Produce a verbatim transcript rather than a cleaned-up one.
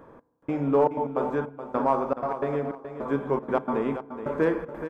तीन लोग मस्जिद नमाज अदा करेंगे, मस्जिद को गिरा नहीं करते।